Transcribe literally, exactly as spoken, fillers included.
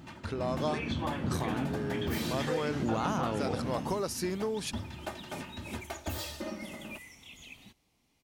קלרה, מנואל, וואו. זה אנחנו הכל עשינו